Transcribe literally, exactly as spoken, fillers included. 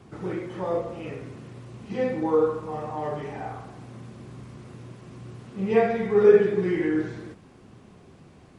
Quick Trust in His work on our behalf. And yet these religious leaders